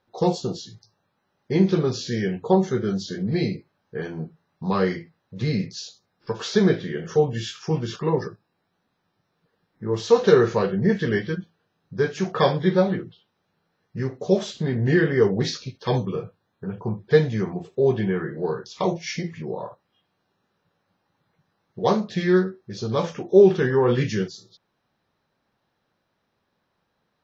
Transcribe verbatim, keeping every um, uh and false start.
constancy, intimacy and confidence in me and my deeds, proximity and full, dis full disclosure. You are so terrified and mutilated that you come devalued. You cost me merely a whiskey tumbler and a compendium of ordinary words. How cheap you are. One tear is enough to alter your allegiances.